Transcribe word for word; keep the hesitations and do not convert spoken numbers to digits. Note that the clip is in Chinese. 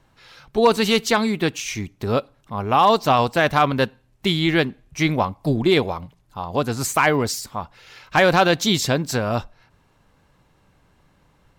不过这些疆域的取得啊，老早在他们的第一任君王古列王啊，或者是 Cyrus 哈、啊，还有他的继承者